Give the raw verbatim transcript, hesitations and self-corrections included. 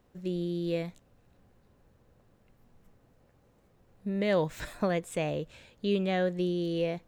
the MILF, let's say. You know the